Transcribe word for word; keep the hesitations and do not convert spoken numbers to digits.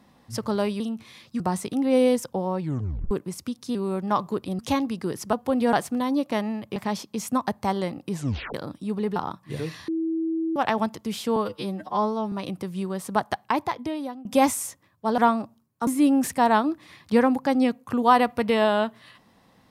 So kalau you you bahasa Inggeris or you good with speaking, you're not good in, can be good. Sebab pun dia sebenarnya kan, it's not a talent, it's skill. You boleh belajar. Yeah. What I wanted to show in all of my interviewers, sebab tak, I tak ada yang guess walau orang amazing sekarang, dia orang bukannya keluar daripada